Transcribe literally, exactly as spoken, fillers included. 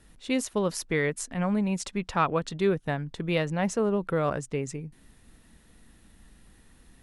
She is full of spirits and only needs to be taught what to do with them to be as nice a little girl as Daisy.